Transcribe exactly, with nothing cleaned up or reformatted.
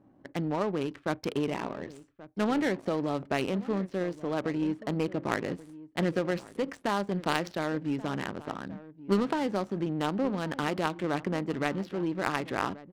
and more awake for up to eight hours. No wonder it's so loved by influencers, celebrities, and makeup artists, and has over six thousand five-star reviews on Amazon. Lumify is also the number one eye doctor recommended redness reliever eye drop